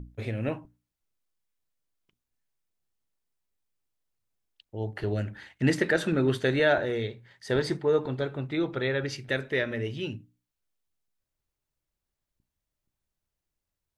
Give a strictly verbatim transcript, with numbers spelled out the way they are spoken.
Imagino, ¿no? Oh, qué bueno. En este caso me gustaría eh, saber si puedo contar contigo para ir a visitarte a Medellín.